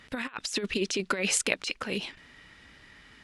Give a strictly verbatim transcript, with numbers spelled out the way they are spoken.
Perhaps, repeated Grace sceptically.